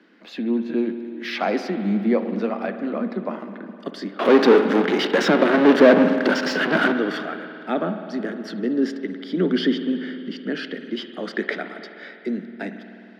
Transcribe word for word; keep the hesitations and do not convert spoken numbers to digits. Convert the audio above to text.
Absolute Scheiße, wie wir unsere alten Leute behandeln. Ob sie heute wirklich besser behandelt werden, das ist eine andere Frage. Aber sie werden zumindest in Kinogeschichten nicht mehr ständig ausgeklammert. In ein